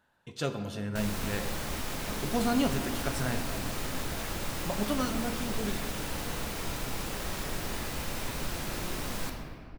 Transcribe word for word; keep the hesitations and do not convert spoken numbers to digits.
言っちゃうかもしれないんで、お子さんには絶対聞かせないですからね。まあ、大人が聞いてる